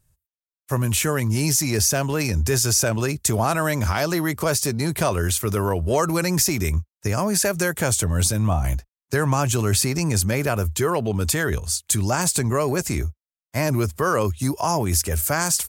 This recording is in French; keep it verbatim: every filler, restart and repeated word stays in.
From ensuring easy assembly and disassembly to honoring highly requested new colors for their award-winning seating, they always have their customers in mind. Their modular seating is made out of durable materials to last and grow with you. And with Burrow, you always get fast,